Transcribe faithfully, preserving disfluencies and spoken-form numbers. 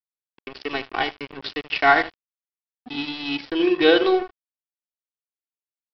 tem o C mais mais, tem o C Sharp. E, se eu não me engano,